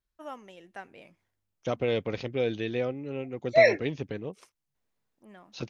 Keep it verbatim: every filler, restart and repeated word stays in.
dos mil también. Claro, pero por ejemplo, el de León no, no cuenta como príncipe, ¿no? O No. sea,